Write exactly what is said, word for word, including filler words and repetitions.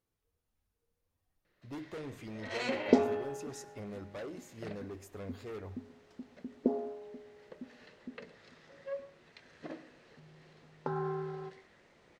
Dicta infinidad de conferencias en el país y en el extranjero.